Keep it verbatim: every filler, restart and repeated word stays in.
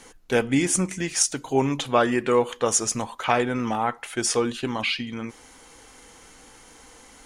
Der wesentlichste Grund war jedoch, dass es noch keinen Markt für solche Maschinen gab.